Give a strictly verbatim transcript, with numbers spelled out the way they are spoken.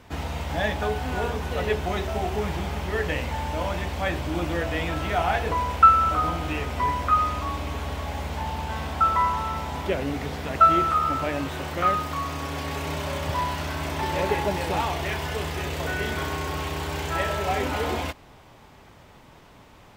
É, então, todo, depois com o conjunto de ordenha. Então a gente faz duas ordenhas diárias para um beco. Aqui a Ingrid está aqui acompanhando o seu carro. É, como está? Desce você sozinho, desce lá e